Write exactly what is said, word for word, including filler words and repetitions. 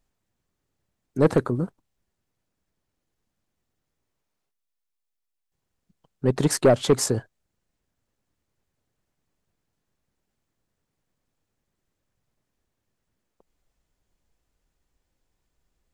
Ne takıldı? Matrix gerçekse.